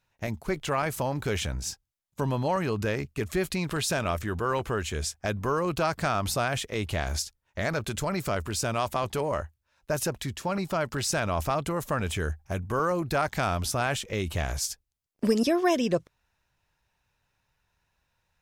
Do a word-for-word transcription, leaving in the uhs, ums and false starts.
and quick-dry foam cushions. For Memorial Day, get fifteen percent off your Burrow purchase at burrow.com slash ACAST and up to twenty-five percent off outdoor. That's up to twenty-five percent off outdoor furniture at burrow.com slash ACAST. When you're ready to